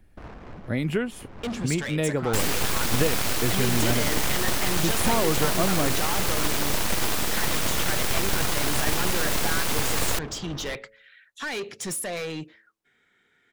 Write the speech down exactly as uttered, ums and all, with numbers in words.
Rangers, meet Nagalord. This is your new enemy. His powers are unlike... Job kind of to try to anchor things. I wonder if that was a strategic hike to say,